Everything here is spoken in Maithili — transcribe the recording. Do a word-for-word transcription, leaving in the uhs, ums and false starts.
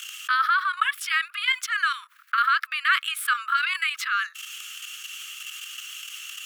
अहाँ हमर चैंपियन छलहुँ। अहाँक बिना ई संभवे नहि छल।